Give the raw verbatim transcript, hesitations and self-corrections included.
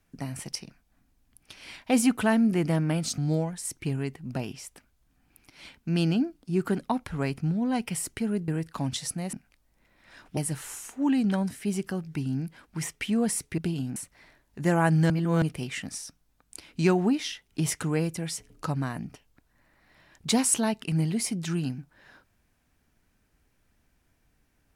density. As you climb the dimension, more spirit-based, meaning you can operate more like a spirit consciousness as a fully non-physical being with pure spirit beings. There are no limitations. Your wish is Creator's command. Just like in a lucid dream,